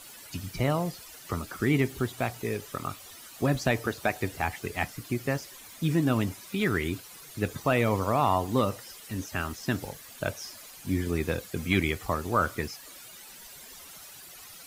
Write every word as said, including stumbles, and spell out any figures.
details from a creative perspective, from a website perspective to actually execute this, even though in theory, the play overall looks and sounds simple. That's usually the, the beauty of hard work, is